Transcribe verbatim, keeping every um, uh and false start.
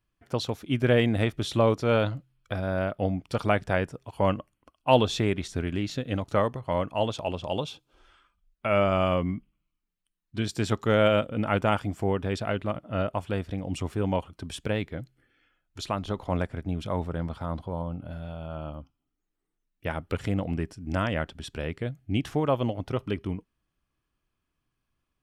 Alsof iedereen heeft besloten uh, om tegelijkertijd gewoon alle series te releasen in oktober. Gewoon alles, alles, alles. Um, dus het is ook uh, een uitdaging voor deze uitla- uh, aflevering om zoveel mogelijk te bespreken. We slaan dus ook gewoon lekker het nieuws over en we gaan gewoon uh, ja, beginnen om dit najaar te bespreken. Niet voordat we nog een terugblik doen